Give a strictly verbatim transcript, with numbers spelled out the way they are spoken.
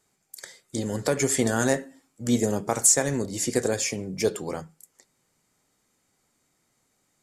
Il montaggio finale vide una parziale modifica della sceneggiatura.